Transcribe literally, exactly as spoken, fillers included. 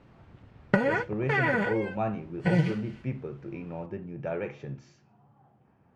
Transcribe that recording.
Desperation to borrow money will also lead people to ignore the new directions.